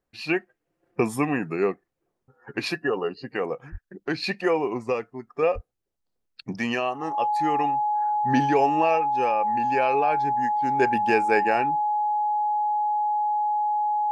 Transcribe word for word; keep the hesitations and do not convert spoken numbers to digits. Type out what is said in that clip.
Işık hızlı mıydı? Yok. Işık yılı, ışık yılı. Işık yılı uzaklıkta dünyanın atıyorum milyonlarca, milyarlarca büyüklüğünde bir gezegen